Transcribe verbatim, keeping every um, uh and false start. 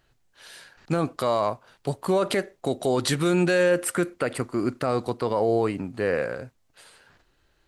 なんか、僕は結構こう自分で作った曲歌うことが多いんで、